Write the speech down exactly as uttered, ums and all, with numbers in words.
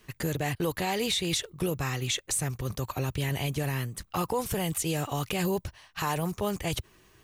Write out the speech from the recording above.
körbe lokális és globális szempontok alapján egyaránt. A konferencia a KEHOP három pont egy